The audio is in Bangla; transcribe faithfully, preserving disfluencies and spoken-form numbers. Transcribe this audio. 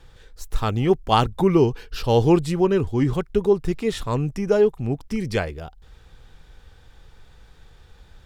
স্থানীয় পার্কগুলো শহর জীবনের হইহট্টগোল থেকে শান্তিদায়ক মুক্তির জায়গা।